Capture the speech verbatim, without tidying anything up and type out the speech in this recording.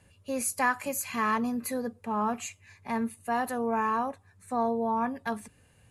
He stuck his hand into the pouch and felt around for one of the